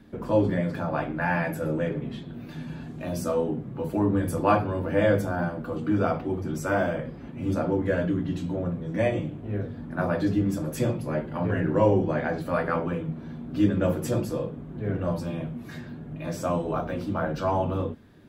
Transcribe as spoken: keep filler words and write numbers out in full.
The close game is kind of like nine to eleven-ish. And so before we went into the locker room for halftime, Coach Bizot pulled me to the side, and he was like, what we got to do to get you going in this game? Yeah. And I was like, just give me some attempts. Like, I'm yeah. ready to roll. Like, I just felt like I wasn't getting enough attempts up. Yeah. You know what I'm saying? And so I think he might have drawn up